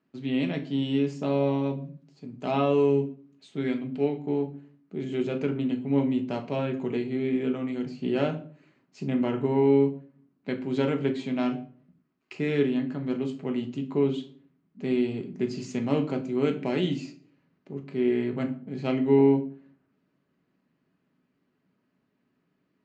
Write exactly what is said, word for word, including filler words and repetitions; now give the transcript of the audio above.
Pues bien, aquí estaba sentado, estudiando un poco, pues yo ya terminé como mi etapa del colegio y de la universidad. Sin embargo, me puse a reflexionar qué deberían cambiar los políticos de- del sistema educativo del país, porque bueno, es algo